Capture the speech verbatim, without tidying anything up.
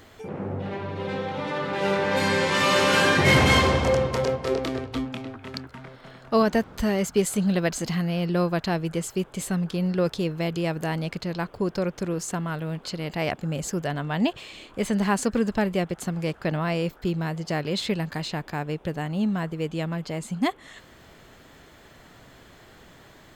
ඔය අදත් S B S Sinhala වැඩසටහනේ ලෝවට විදෙස් විත්ති සමගින් ලෝකයේ වැඩි අවධානයකට ලක් වූ තොරතුරු සමාලෝචනයටයි අපි මේ සූදානම් වන්නේ. ඒ සඳහා සුපුරුදු පරිදි අපිත් සමග එක්වෙනවා ඒ එෆ් පී මාධ්‍ය ජාලයේ ශ්‍රී ලංකා ශාඛාවේ ප්‍රධානී මාධ්‍යවේදී අමල් ජයසිංහ.